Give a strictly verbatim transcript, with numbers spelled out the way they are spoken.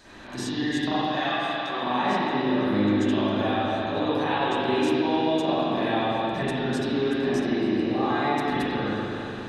The seniors talk about the rise of the New York Rangers, talk about a little college baseball, talk about Pittsburgh Steelers, Penn State Lions, Pittsburgh